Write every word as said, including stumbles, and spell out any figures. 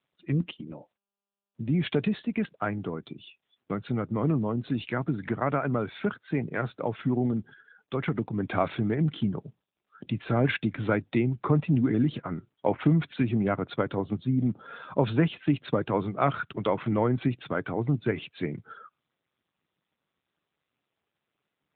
im Kino. Die Statistik ist eindeutig. neunzehnhundertneunundneunzig gab es gerade einmal vierzehn Erstaufführungen deutscher Dokumentarfilme im Kino. Die Zahl stieg seitdem kontinuierlich an, auf fünfzig im Jahre zweitausendsieben, auf sechzig zweitausendacht und auf neunzig zweitausendsechzehn.